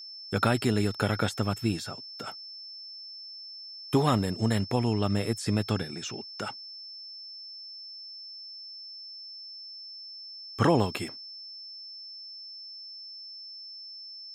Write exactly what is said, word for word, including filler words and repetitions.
ja kaikille, jotka rakastavat viisautta. Tuhannen unen polulla me etsimme todellisuutta. Prologi.